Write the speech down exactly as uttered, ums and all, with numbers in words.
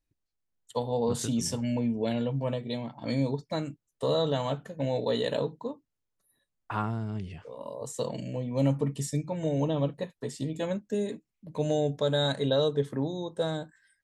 Oh, No sé sí, tú. son muy buenos los Buena Crema. A mí me gustan toda la marca como Guayarauco. Ah, ya. Oh, son muy buenos porque son como una marca específicamente como para helados de fruta.